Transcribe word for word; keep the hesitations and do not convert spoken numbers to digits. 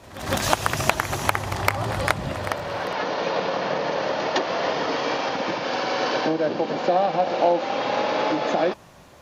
Der Kommissar hat auf die Zeit